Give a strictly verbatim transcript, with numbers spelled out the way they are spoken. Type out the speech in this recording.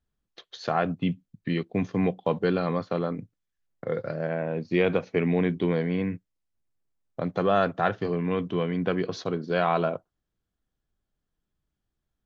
ساعات دي بيكون في مقابلها مثلا آه، زيادة في هرمون الدوبامين. فأنت بقى أنت عارف هرمون الدوبامين ده بيأثر إزاي على